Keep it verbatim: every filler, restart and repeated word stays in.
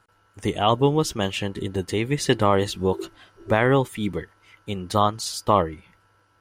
The album was mentioned in the David Sedaris book "Barrel Fever" in Don's story.